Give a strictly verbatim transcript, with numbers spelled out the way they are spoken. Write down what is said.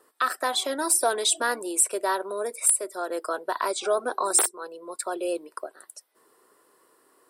اخترشناس دانشمندی است که در مورد ستارگان و اجرام آسمانی مطالعه می‌کند.